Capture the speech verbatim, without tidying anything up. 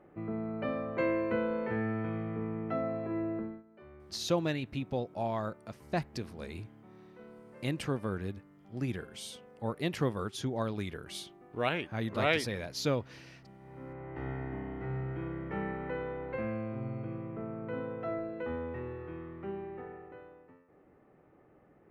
So many people are effectively introverted leaders, or introverts who are leaders. Right. How you'd like right. to say that. So